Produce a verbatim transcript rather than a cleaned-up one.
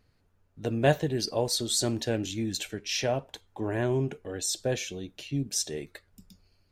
The method is also sometimes used for chopped, ground, or especially cube steak.